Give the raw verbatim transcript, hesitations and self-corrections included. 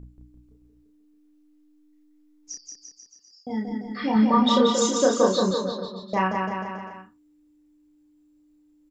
嗯，太阳光射失色构成加